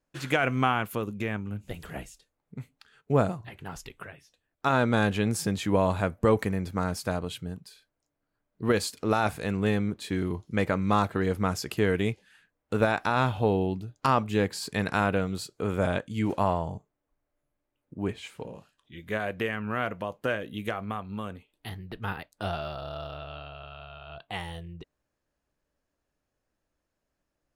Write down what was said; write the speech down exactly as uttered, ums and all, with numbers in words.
What you got in mind for the gambling? Thank Christ. Well, agnostic Christ. I imagine since you all have broken into my establishment, risked life and limb to make a mockery of my security, that I hold objects and items that you all wish for. You're goddamn right about that. You got my money. And my, uh, and...